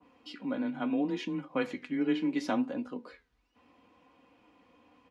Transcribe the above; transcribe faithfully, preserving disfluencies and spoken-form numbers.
um einen harmonischen, häufig lyrischen Gesamteindruck.